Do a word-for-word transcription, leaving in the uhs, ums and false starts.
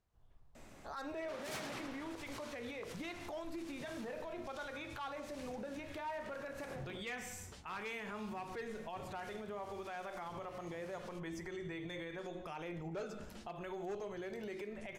अंधे हो गए लेकिन व्यूज इनको चाहिए। ये कौन सी चीज है मेरे को नहीं पता लगी। काले से नूडल, ये क्या है? बर्गर चल। तो यस आ गए हम वापस। और स्टार्टिंग में जो आपको बताया था कहां पर अपन गए थे, अपन बेसिकली देखने गए थे वो काले नूडल्स। अपने को वो तो मिले नहीं, लेकिन